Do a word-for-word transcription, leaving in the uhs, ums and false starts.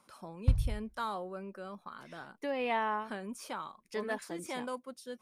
同一天到温哥华的。对呀、啊，很巧，真的很巧，我们之前都不知